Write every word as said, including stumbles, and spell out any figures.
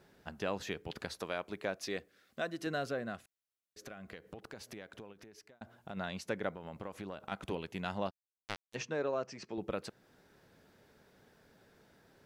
a ďalšie podcastové aplikácie. Nájdete nás aj na stránke podcasty Aktuality bodka es ká a na Instagramovom profile Aktuality na hlas. V dnešnej relácii spolupracujeme